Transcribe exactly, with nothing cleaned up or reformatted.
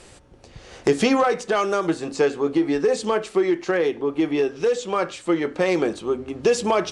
If he writes down numbers and says, we'll give you this much for your trade, we'll give you this much for your payments, we'll give this much